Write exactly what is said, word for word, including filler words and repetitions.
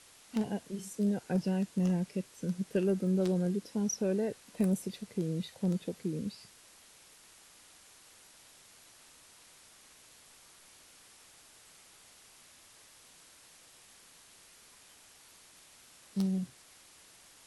Aa, ismini acayip merak ettim. Hatırladığında bana lütfen söyle. Teması çok iyiymiş, konu çok iyiymiş. Evet.